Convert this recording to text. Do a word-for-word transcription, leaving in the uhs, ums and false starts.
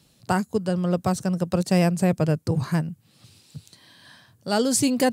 takut dan melepaskan kepercayaan saya pada Tuhan. Lalu singkat